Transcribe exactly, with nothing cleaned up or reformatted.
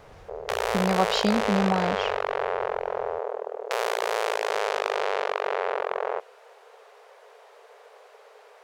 Ты меня вообще не понимаешь.